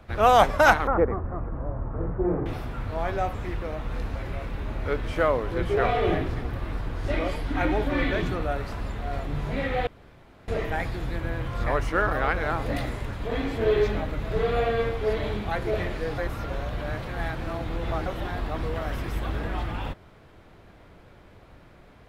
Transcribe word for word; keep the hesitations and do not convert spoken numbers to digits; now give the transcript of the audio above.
Oh. I'm kidding. Oh, I love FIFA. It shows, it shows. I work for Electrolyte. Um, oh, sure, I know. I became the best, uh, number one assistant.